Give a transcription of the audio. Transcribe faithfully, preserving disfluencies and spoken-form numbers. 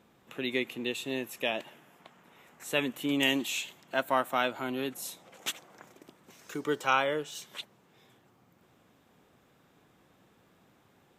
pretty good condition. It's got seventeen inch F R five hundreds, Cooper tires.